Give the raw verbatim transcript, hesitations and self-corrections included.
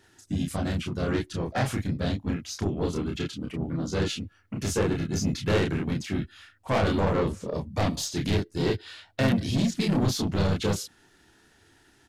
the financial director of African Bank, when it still was a legitimate organization. Not to say that it isn't today, but it went through quite a lot of, of bumps to get there. And he's been a whistleblower just